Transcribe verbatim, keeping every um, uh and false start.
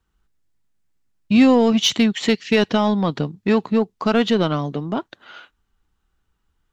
Yo, hiç de yüksek fiyata almadım. Yok yok, Karaca'dan aldım ben.